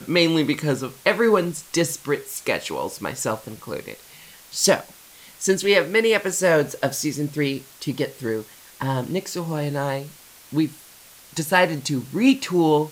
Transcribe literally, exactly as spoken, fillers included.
mainly because of everyone's disparate schedules, myself included. So, since we have many episodes of season three to get through, um, Nick Sahoy and I, we've decided to retool